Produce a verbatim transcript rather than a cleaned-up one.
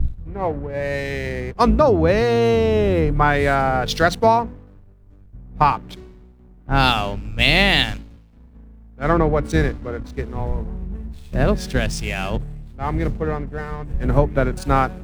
No way. Oh, no way. My uh, stress ball popped. Oh, man. I don't know what's in it, but it's getting all over. That'll stress you out. Now I'm going to put it on the ground and hope that it's not